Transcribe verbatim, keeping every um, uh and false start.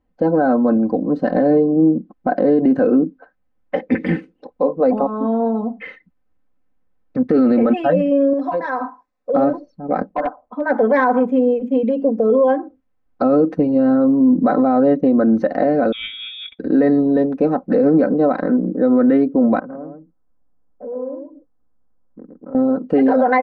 Chắc là mình cũng sẽ phải đi thử. Ủa, vậy còn Ồ, thường thì thế mình thì thấy, hôm thấy nào ừ, ờ, sao bạn? hôm nào, hôm nào tớ vào thì thì thì đi cùng tớ luôn. Ờ thì ờ, bạn vào đây thì mình sẽ gọi là lên lên kế hoạch để hướng dẫn cho bạn rồi mình đi cùng bạn thôi. Ừ. Ờ, thì Thế cậu dạo này